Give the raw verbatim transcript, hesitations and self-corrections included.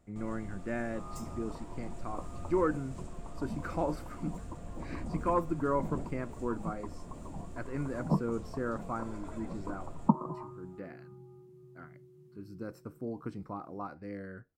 ignoring her dad. She feels she can't talk to Jordan, so she calls from, she calls the girl from camp for advice. At the end of the episode, Sarah finally reaches out to her dad. All right, so that's the full Cushing plot. A lot there.